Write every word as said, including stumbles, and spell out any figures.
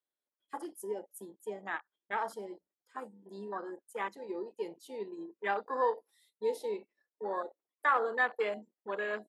它就只有几间啊，然后而且它离我的家就有一点距离，然后过后也许我到了那边，我的